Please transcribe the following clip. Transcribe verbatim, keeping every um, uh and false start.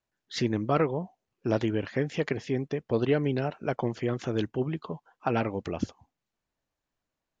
Sin embargo, la divergencia creciente podría minar la confianza del público a largo plazo.